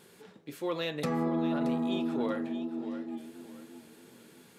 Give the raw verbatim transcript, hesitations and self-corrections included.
before landing on the E chord.